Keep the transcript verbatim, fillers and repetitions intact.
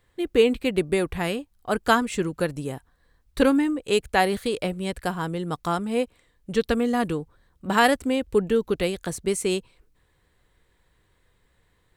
نے پینٹ کے ڈبے اٹھائے اور کام شروع کر دیا۔ تھرومیم ایک تاریخی اہمیت کا حامل مقام ہے جو تمل ناڈو، بھارت میں پڈوکوٹئی قصبے سے